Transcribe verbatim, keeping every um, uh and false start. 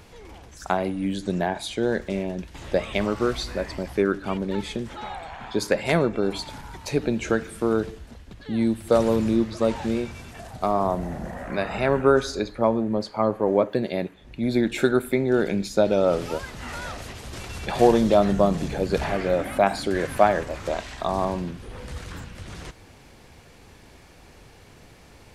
I use the Naster and the Hammer Burst. That's my favorite combination. Just the Hammer Burst, tip and trick for you fellow noobs like me. Um, the Hammer Burst is probably the most powerful weapon, and use your trigger finger instead of holding down the button because it has a faster rate of fire like that. Um,